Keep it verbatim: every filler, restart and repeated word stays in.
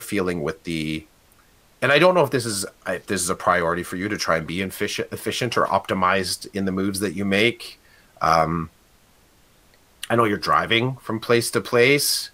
feeling with the, and I don't know if this is if this is a priority for you to try and be efficient, efficient or optimized in the moves that you make. Um, I know you're driving from place to place.